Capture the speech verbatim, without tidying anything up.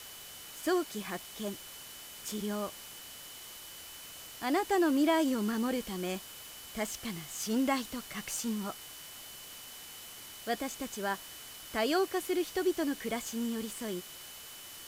早期発見、治療。あなたの未来を守るため、確かな信頼と確信を。私たちは多様化する人々の暮らしに寄り添い、